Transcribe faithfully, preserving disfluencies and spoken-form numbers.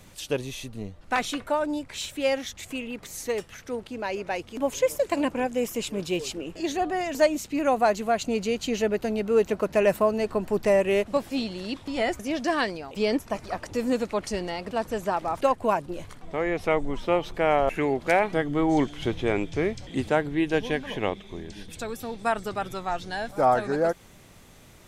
czterdzieści dni. Pasikonik, świerszcz, Philips, pszczółki, Mai bajki. Bo wszyscy tak naprawdę jesteśmy dziećmi. I żeby zainspirować właśnie dzieci, żeby to nie były tylko telefony, komputery. Bo Filip jest zjeżdżalnią, więc taki aktywny wypoczynek, place zabaw. Dokładnie. To jest augustowska pszczółka, jakby ul przecięty i tak widać jak w środku jest. Pszczoły są bardzo, bardzo ważne. Tak, jak